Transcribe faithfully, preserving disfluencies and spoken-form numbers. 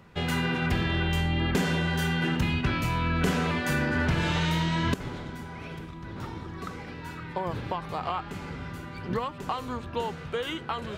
Oh fuck that. Right. Just underscore B underscore